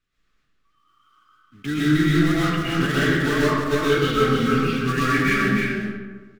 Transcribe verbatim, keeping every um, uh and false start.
Do you want to trade up for this administration?